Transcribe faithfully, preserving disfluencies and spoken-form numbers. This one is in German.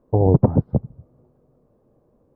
Europas.